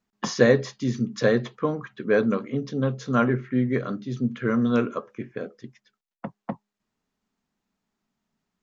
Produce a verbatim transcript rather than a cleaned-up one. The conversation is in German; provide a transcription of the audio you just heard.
Seit diesem Zeitpunkt werden auch internationale Flüge an diesem Terminal abgefertigt.